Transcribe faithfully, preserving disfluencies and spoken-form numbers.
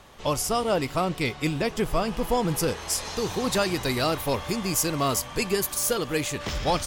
और सारा अली खान के इलेक्ट्रीफाइंग परफॉर्मेंसेस। तो हो जाइए तैयार for Hindi cinema's biggest celebration.